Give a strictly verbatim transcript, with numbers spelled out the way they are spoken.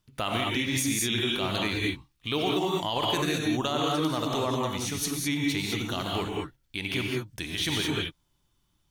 Tamil T V സീരിയലുകൾ കാണുകയും ലോകവും അവർക്കെതിരെ ഗൂഢാലോചന നടത്തുവാണെന്ന് വിശ്വസിക്കുകയും ചെയ്യുന്നത് കാണുമ്പോൾ എനിക്ക് ദേഷ്യം വരും.